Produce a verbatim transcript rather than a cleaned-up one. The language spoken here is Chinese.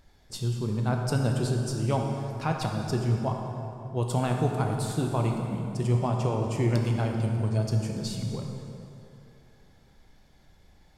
起诉书里面，他真的就是只用他讲的这句话，我从来不排斥暴力革命这句话，就去认定他有颠覆国家政权的行为。